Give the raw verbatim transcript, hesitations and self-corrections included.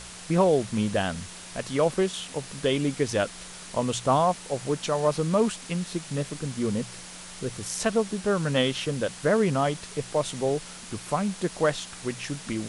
Behold me then, at the office of the Daily Gazette, on the staff of which I was a most insignificant unit, with the settled determination that very night, if possible, to find the quest which should be